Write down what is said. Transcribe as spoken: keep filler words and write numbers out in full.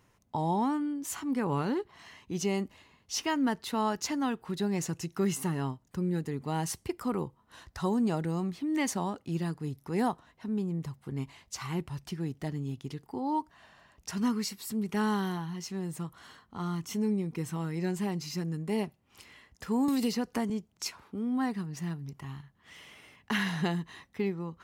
언 삼 개월. 이젠 시간 맞춰 채널 고정해서 듣고 있어요. 동료들과 스피커로 더운 여름 힘내서 일하고 있고요. 현미님 덕분에 잘 버티고 있다는 얘기를 꼭 전하고 싶습니다. 하시면서 아, 진웅님께서 이런 사연 주셨는데 도움이 되셨다니 정말 감사합니다. 아, 그리고